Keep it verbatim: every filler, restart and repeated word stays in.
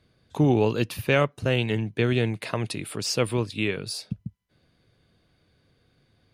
School at Fair Plain in Berrien County for several years.